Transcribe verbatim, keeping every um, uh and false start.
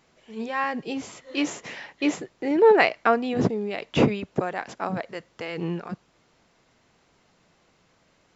ya is is is you know like I only use maybe like three products out of like the ten or